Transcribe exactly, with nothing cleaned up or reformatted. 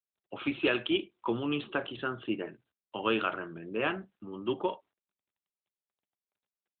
Ofizialki komunistak izan ziren, hogeigarren mendean munduko